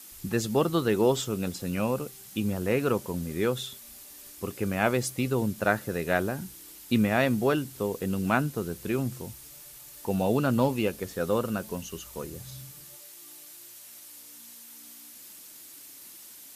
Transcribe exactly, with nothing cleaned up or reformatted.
Desbordo de gozo en el Señor y me alegro con mi Dios, porque me ha vestido un traje de gala y me ha envuelto en un manto de triunfo, como a una novia que se adorna con sus joyas.